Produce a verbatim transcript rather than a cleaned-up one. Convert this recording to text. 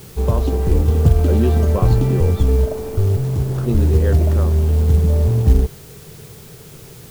Fossil fuels, or using fossil fuels, the cleaner the air becomes.